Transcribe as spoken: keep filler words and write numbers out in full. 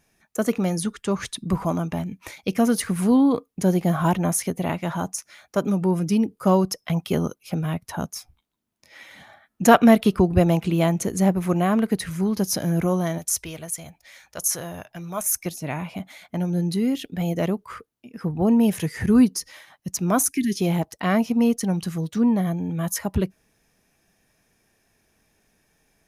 dat ik mijn zoektocht begonnen ben. Ik had het gevoel dat ik een harnas gedragen had, dat me bovendien koud en kil gemaakt had. Dat merk ik ook bij mijn cliënten. Ze hebben voornamelijk het gevoel dat ze een rol aan het spelen zijn, dat ze een masker dragen. En om den duur ben je daar ook gewoon mee vergroeid. Het masker dat je hebt aangemeten om te voldoen aan maatschappelijk